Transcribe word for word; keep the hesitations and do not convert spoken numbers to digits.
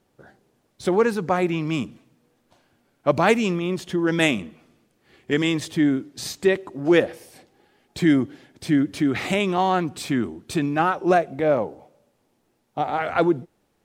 So what does abiding mean? Abiding means to remain. It means to stick with, to, to, to hang on to, to not let go. I, I would